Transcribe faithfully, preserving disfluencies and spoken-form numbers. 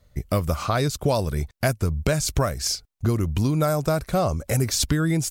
of the highest quality at the best price. Go to Blue Nile dot com and experience